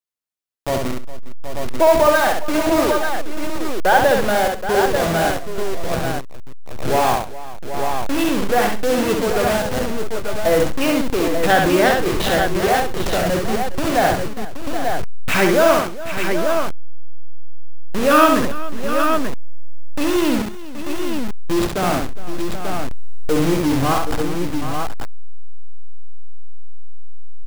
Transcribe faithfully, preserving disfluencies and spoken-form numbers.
Topolet, that is my topolet. Wow, wow. این رهبری خداوند از این که طبیعت شریعت شنیدن حیات حیات قیامه قیامه این دوستان دوستان امیدی ما امیدی ما